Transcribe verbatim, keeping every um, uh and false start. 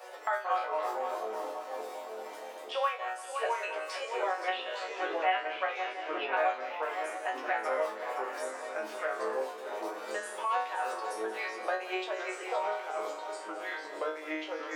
are not normal. Join us as we continue our mission to advance friendship, development, and transport. This podcast is produced by the H I V C.